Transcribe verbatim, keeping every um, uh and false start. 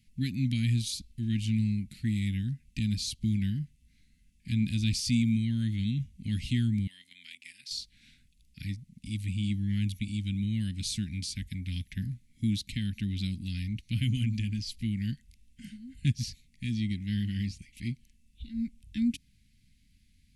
written by his original creator, Dennis Spooner. And as I see more of him, or hear more of him, I guess, I even he reminds me even more of a certain Second Doctor, whose character was outlined by one Dennis Spooner, mm-hmm. as, as you get very, very sleepy. I'm, I'm